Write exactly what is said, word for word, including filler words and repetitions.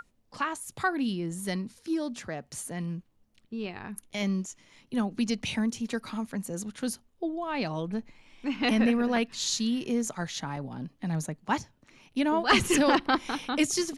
class parties and field trips and yeah. And, you know, we did parent-teacher conferences, which was wild. And they were like, she is our shy one. And I was like, what? You know, so it's just,